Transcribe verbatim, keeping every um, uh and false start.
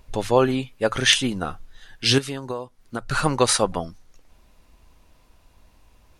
powoli, jak roślina, żywię go, napycham go sobą.